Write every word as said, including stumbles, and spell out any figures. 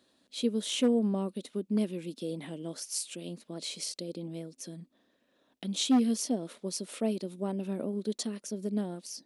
She was sure Margaret would never regain her lost strength while she stayed in Wilton, and she herself was afraid of one of her old attacks of the nerves.